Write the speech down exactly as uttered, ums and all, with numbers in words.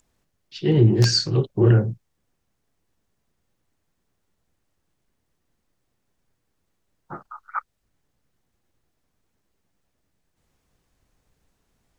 Que isso, loucura.